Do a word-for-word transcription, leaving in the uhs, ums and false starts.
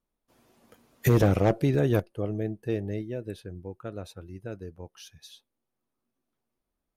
Era rápida y actualmente en ella desemboca la salida de boxes.